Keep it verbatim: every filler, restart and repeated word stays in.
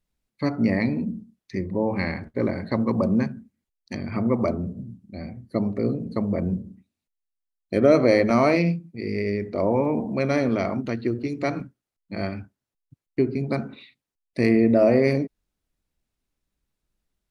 Pháp nhãn thì vô hà, tức là không có bệnh đó, à, không có bệnh, à, không tướng, không bệnh. Để đó về nói thì tổ mới nói là ông ta chưa kiến tánh, à, chưa kiến tánh. Thì đợi